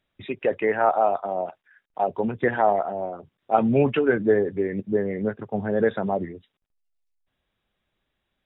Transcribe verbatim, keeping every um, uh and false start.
crisis que aqueja a, a, a, ¿cómo es que es? a, a, a muchos de, de, de, de nuestros congéneres samarios.